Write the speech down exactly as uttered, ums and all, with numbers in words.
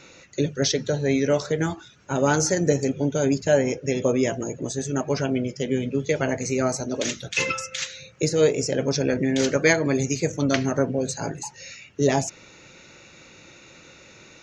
que los proyectos de hidrógeno avancen desde el punto de vista de, del gobierno, de cómo se hace un apoyo al Ministerio de Industria para que siga avanzando con estos temas. Eso es el apoyo de la Unión Europea, como les dije, fondos no reembolsables. Las